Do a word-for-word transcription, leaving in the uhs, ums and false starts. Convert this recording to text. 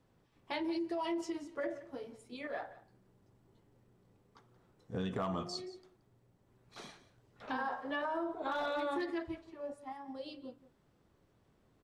And he's going to his birthplace, Europe. Any comments? Uh, no. Uh, we took a picture with Sam leaving.